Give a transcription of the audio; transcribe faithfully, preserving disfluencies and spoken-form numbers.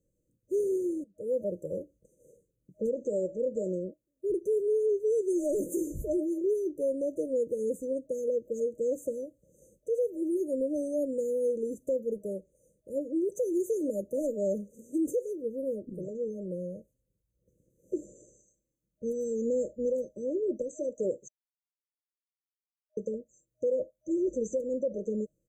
¿Por qué? ¿Por qué? ¿Por qué no? Porque me olvido, familia, que no tengo que decir tal o cual cosa. Entonces prefiero que no me digan nada y listo, porque muchas veces la cago. Entonces prefiero que no me digan nada. Ay, no, mira, a mí me pasa que... Pero puro exclusivamente porque me...